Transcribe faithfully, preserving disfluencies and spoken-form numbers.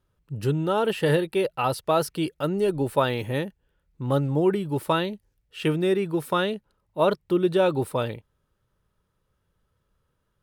जुन्नर शहर के आसपास की अन्य गुफाएँ हैं मनमोडी गुफाएँ, शिवनेरी गुफाएँ और तुलजा गुफाएँ।